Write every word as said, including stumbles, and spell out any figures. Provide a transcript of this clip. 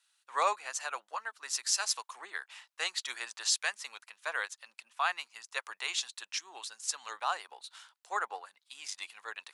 The rogue has had a wonderfully successful career thanks to his dispensing with Confederates and confining his depredations to jewels and similar valuables, portable and easy to convert into